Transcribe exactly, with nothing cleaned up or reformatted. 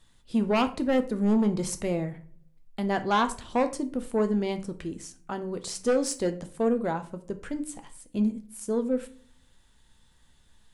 He walked about the room in despair, and at last halted before the mantelpiece, on which still stood the photograph of the princess in its silver